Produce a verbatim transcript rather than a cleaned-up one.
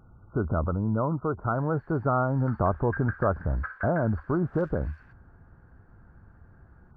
Furniture Company, known for timeless design and thoughtful construction, and free shipping.